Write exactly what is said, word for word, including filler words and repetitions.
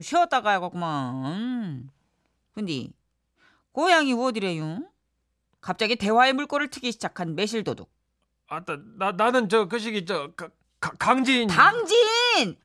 쉬었다 가야겠구만. 근데 고향이 어디래요? 갑자기 대화의 물꼬를 트기 시작한 매실도둑. 아따, 나 나는 저 그 시기 저 가, 가, 강진. 강진.